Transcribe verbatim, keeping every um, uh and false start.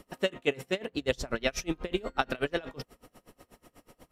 hacer crecer y desarrollar su imperio a través de la construcción